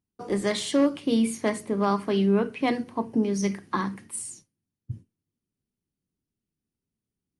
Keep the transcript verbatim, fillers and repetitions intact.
is a showcase festival for European pop music acts.